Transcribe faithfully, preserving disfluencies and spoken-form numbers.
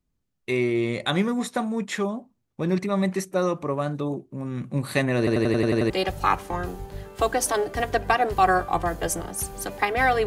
Eh, a mí me gusta mucho, bueno, últimamente he estado probando un, un género de, de- de- de- de- Data platform focused on kind of the bread and butter of our business. So primarily